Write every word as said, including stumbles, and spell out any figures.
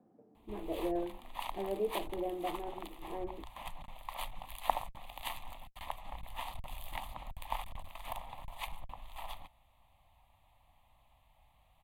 Not that well. I already talked to them, but now I'm